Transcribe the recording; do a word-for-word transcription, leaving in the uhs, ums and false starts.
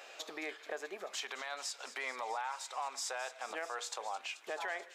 to be as a Devo. She demands being the last on set and the yep. first to lunch. That's right.